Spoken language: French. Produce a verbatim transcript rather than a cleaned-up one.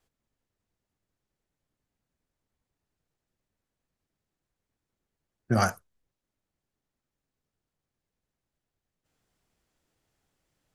C'est vrai.